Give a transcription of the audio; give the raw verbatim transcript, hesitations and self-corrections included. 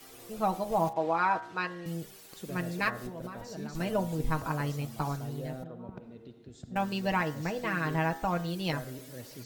ที่เขาก็บอกเขาว่ามันมันน่ากลัวมากถ้าเกิดเราไม่ลงมือทำอะไรในตอนนี้นะเรามีเวลาอีกไม่นานนะแล้วตอนนี้เนี่ย